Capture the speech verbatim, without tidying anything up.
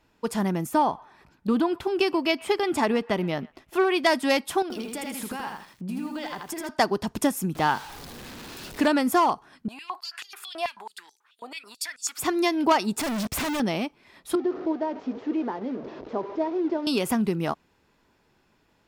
전하면서 노동통계국의 최근 자료에 따르면 플로리다주의 총 일자리 수가 뉴욕을 앞질렀다고 덧붙였습니다. 그러면서 뉴욕과 캘리포니아 모두 오는 이천이십삼 년과 이천이십사 년에 소득보다 지출이 많은 적자 행정이 예상되며